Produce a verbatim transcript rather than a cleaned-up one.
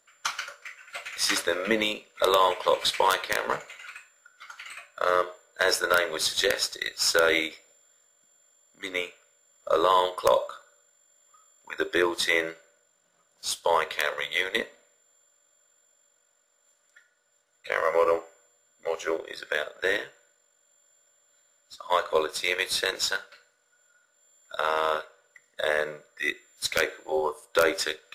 This is the mini alarm clock spy camera. Um, as the name would suggest, it's a mini alarm clock with a built-in spy camera unit. Camera model module is about there. It's a high quality image sensor, uh, and it's capable of data